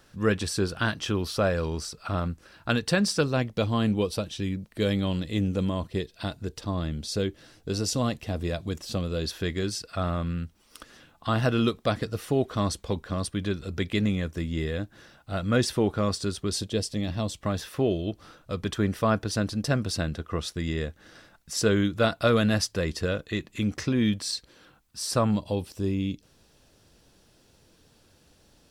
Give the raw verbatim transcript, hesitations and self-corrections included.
registers actual sales, um, and it tends to lag behind what's actually going on in the market at the time. So there's a slight caveat with some of those figures. Um, I had a look back at the forecast podcast we did at the beginning of the year. Uh, most forecasters were suggesting a house price fall of between five percent and ten percent across the year. So that O N S data, it includes some of the